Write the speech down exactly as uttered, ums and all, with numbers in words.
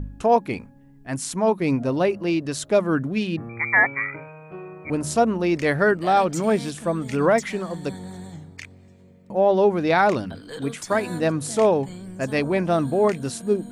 talking, and smoking the lately discovered weed, when suddenly they heard loud noises from the direction of the all over the island, which frightened them so that they went on board the sloop